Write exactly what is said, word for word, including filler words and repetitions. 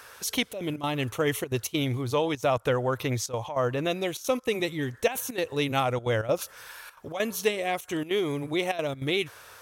Let's keep them in mind and pray for the team who's always out there working so hard. And then there's something that you're definitely not aware of. Wednesday afternoon, we had a major